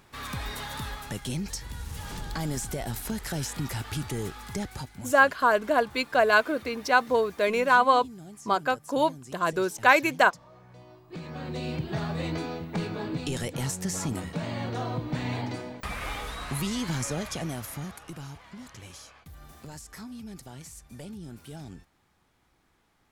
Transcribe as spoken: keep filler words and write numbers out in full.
beginnt eines der erfolgreichsten Kapitel der Popmusik. जाक हात घालपी कलाकृतींच्या भोंवतणी रावप म्हाका खूब धादोसकाय दिता. Ihre erste Single. Wie war solch ein Erfolg überhaupt möglich? Was kaum jemand weiß, Benny und Björn